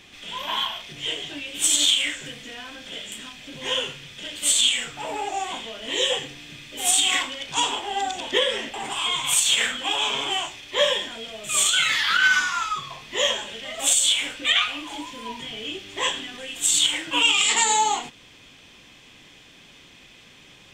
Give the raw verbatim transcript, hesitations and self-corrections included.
So you can lift it down a bit comfortable. Put it more across the body. It's a minute to